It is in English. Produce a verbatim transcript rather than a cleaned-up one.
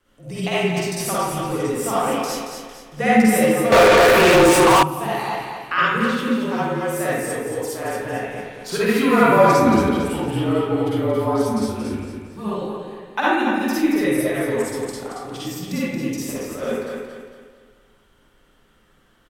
the end to some people in sight, then say, oh, it feels unfair, and which people have a sense of what's fair to play. So if you were advising them, what would you know what you advise them to do? Well, I mean, the two things that everyone's talked about, which is you didn't need to say so,